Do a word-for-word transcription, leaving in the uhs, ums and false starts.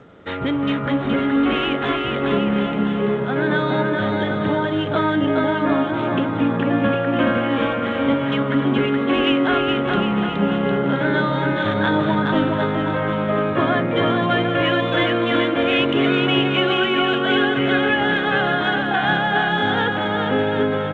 Then you can hit me up, alone, let's party on you. If you can make me do, then you can pick me up, alone. I want to know what do I feel when you're taking me, you, you, you, you.